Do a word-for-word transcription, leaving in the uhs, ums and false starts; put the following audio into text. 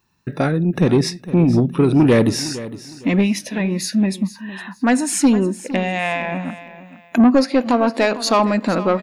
despertar interesse em outras mulheres. É bem estranho isso mesmo. Mas assim, é... uma coisa que eu estava até só aumentando agora,